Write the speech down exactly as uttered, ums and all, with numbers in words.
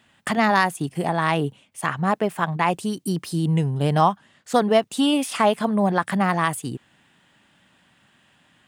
คณาราศีคืออะไรสามารถไปฟังได้ที่ อี พี หนึ่งเลยเนาะส่วนเว็บที่ใช้คำนวณลัคนาราศี